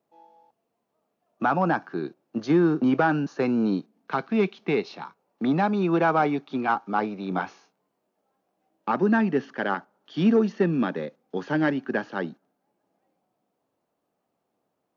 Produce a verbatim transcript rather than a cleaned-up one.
まもなくじゅうにばん線に各駅停車南浦和行きが参ります。危ないですから黄色い線までお下がりください。